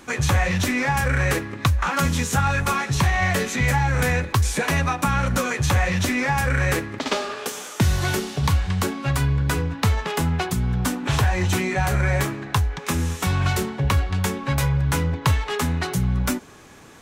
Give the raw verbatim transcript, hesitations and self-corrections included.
C'è il G R, a noi ci salva, c'è il G R. Se ne va Pardo e c'è il G R. C'è il G R.